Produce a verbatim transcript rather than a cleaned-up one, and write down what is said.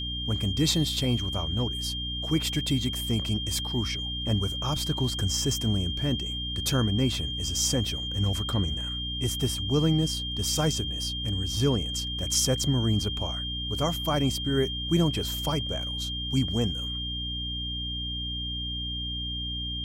When conditions change without notice, quick strategic thinking is crucial, and with obstacles consistently impending, determination is essential in overcoming them. It's this willingness, decisiveness, and resilience that sets Marines apart. With our fighting spirit, we don't just fight battles, we win them.